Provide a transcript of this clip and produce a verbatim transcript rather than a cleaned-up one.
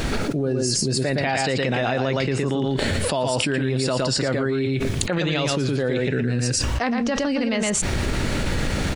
was was fantastic, and I, I liked his little false journey of self-discovery. Everything else was very hit or miss. I'm definitely going to miss